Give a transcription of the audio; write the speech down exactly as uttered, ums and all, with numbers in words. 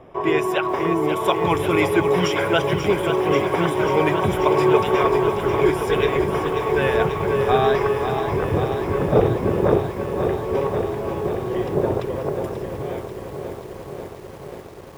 P S R, on sort quand le soleil se couche, lâche du fond, ça on est tous, on est tous partis de rien, on est tous mieux serrés, terre, aïe, aïe, aïe, aïe, aïe.